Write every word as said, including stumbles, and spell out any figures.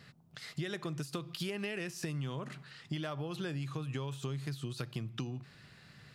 Y él le contestó: ¿quién eres, Señor? Y la voz le dijo: yo soy Jesús, a quien tú